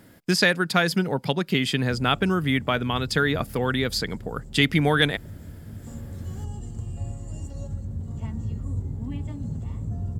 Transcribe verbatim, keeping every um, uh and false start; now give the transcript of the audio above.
This advertisement or publication has not been reviewed by the Monetary Authority of Singapore. J P Morgan